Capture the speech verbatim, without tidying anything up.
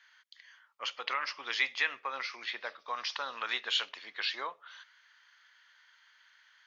Els patrons que ho desitgen poden sol·licitar que conste en la dita certificació